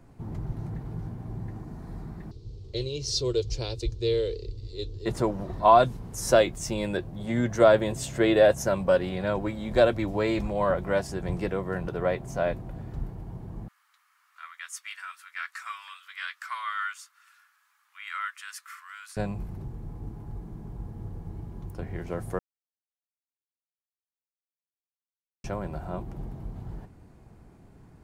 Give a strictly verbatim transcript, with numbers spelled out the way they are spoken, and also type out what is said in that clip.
Any sort of traffic there, it, it, it's a odd sight seeing that you driving straight at somebody. You know, we you got to be way more aggressive and get over into the right side. Uh, we got speed humps, we got cones, we got cars. We are just cruising. So here's our first showing the hump.